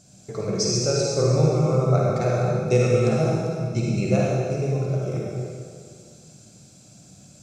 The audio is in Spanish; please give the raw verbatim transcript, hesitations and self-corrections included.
de congresistas formó una nueva bancada denominada Dignidad y Democracia.